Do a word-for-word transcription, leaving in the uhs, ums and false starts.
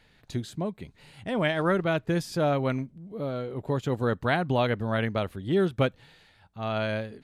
to smoking. Anyway, I wrote about this uh, when, uh, of course, over at Brad Blog. I've been writing about it for years, but uh,